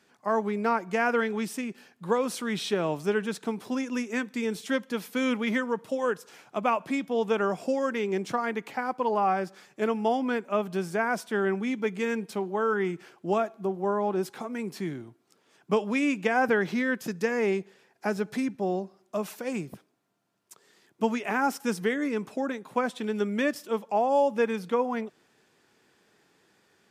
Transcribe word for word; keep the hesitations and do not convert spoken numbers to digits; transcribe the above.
are we not gathering? We see grocery shelves that are just completely empty and stripped of food. We hear reports about people that are hoarding and trying to capitalize in a moment of disaster, and we begin to worry what the world is coming to. But we gather here today as a people of faith. But we ask this very important question in the midst of all that is going on.